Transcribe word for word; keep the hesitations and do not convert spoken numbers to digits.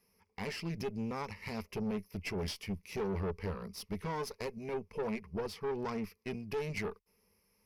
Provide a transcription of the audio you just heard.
Ashley did not have to make the choice to kill her parents because at no point was her life in danger.